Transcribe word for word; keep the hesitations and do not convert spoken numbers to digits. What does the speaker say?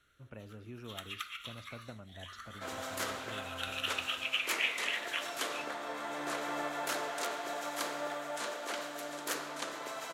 empreses i usuaris que han estat demandats per interferència.